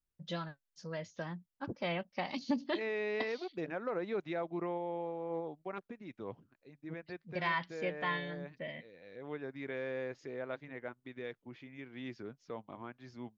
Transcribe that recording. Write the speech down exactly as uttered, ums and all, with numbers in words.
ragione su questo, eh. Ok, ok. E va bene, allora io ti auguro buon appetito, Grazie indipendentemente, tante. eh, voglio dire, se alla fine cambi idea e cucini il riso, insomma, mangi subito.